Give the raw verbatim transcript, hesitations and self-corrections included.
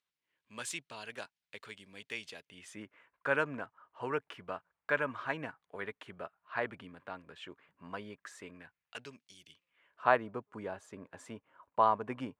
ꯃꯁꯤ ꯄꯥꯔꯒ ꯑꯩꯈꯣꯏꯒꯤ ꯃꯩꯇꯩ ꯖꯥꯇꯤꯁꯤ ꯀꯔꯝꯅ ꯍꯧꯔꯛꯈꯤꯕ ꯀꯔꯝ ꯍꯥꯏꯅ ꯑꯣꯏꯔꯛꯈꯤꯕ ꯍꯥꯏꯕꯒꯤ ꯃꯇꯥꯡꯗꯁꯨ ꯃꯌꯦꯛ ꯁꯦꯡꯅ ꯑꯗꯨꯝ ꯏꯔꯤ꯫ ꯍꯥꯏꯔꯤꯕ ꯄꯨꯌꯥꯁꯤꯡ ꯑꯁꯤ ꯄꯥꯕꯗꯒꯤ